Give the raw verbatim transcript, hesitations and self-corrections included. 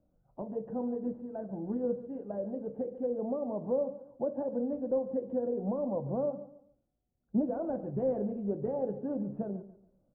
I'm they coming at this shit like some real shit. Like, nigga, take care of your mama, bro. What type of nigga don't take care of their mama, bro? Nigga, I'm not your dad, nigga. Your dad should be telling me.